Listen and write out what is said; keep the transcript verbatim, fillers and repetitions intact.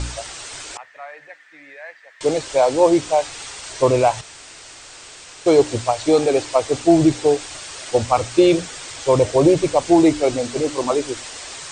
a través de actividades y acciones pedagógicas sobre la y ocupación del espacio público, compartir sobre política pública del entorno informal y social.